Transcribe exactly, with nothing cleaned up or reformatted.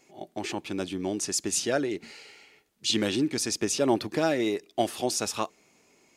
en, en championnat du monde. C'est spécial et j'imagine que c'est spécial en tout cas. Et en France, ça sera